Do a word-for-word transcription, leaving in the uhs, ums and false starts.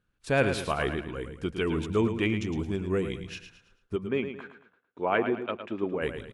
Satisfied at length that there was no danger within range, the mink glided up to the wagon,